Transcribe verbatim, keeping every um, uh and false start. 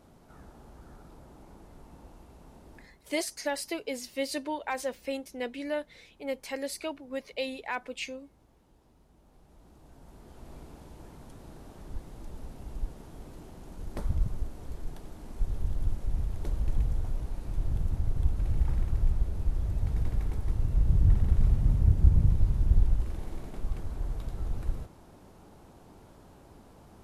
This cluster is visible as a faint nebula in a telescope with a aperture.